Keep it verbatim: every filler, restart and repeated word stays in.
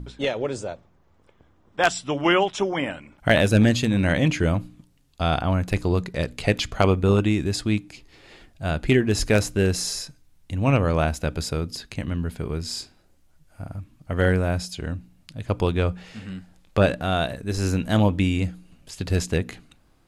Yeah, what is that? That's the will to win. All right, as I mentioned in our intro, uh, I want to take a look at catch probability this week. Uh, Peter discussed this in one of our last episodes. Can't remember if it was uh, our very last or a couple ago. Mm-hmm. But uh, this is an M L B statistic.